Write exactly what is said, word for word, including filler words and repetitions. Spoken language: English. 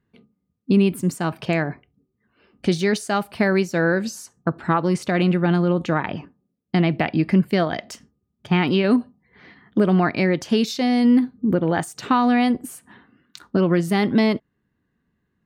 You need some self-care because your self-care reserves are probably starting to run a little dry. And I bet you can feel it. Can't you? A little more irritation, a little less tolerance, a little resentment.